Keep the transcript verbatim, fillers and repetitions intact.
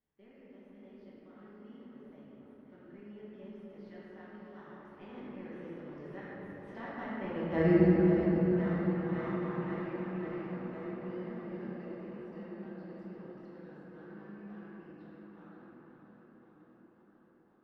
There's a destination for unbeatable savings, from premium gifts to show-stopping flowers and irresistible desserts. Start by saving